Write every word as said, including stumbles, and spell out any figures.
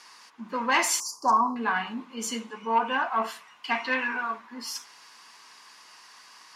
The west town line is in the border of Cattaraugus.